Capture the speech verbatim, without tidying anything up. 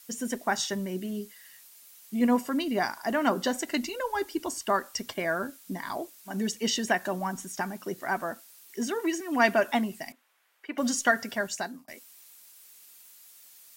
this is a question maybe, you know, for media. I don't know. Jessica, do you know why people start to care now when there's issues that go on systemically forever? Is there a reason why about anything people just start to care suddenly?